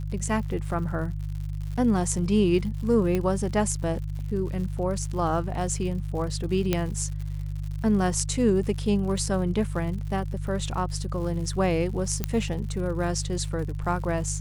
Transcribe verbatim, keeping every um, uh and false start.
exacted from her, unless indeed Louis was a despot who enforced love as he enforced obedience, unless too the king were so indifferent that the first obstacle in his way was sufficient to arrest his further progress.